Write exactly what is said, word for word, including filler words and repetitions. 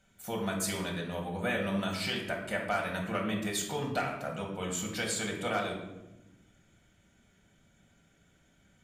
Formazione del nuovo governo, una scelta che appare naturalmente scontata dopo il successo elettorale